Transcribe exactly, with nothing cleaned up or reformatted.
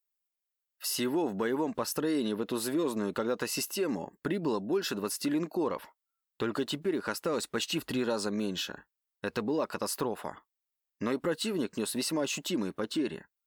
Всего в боевом построении в эту звездную когда-то систему прибыло больше двадцати линкоров. Только теперь их осталось почти в три раза меньше. Это была катастрофа. Но и противник нес весьма ощутимые потери.